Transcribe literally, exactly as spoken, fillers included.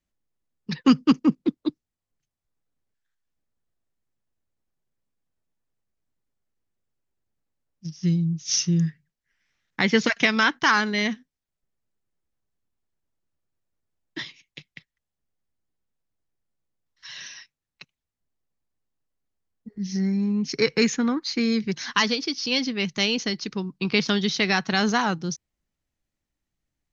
Gente. Aí você só quer matar, né? Gente, e- isso eu não tive. A gente tinha advertência, tipo, em questão de chegar atrasados.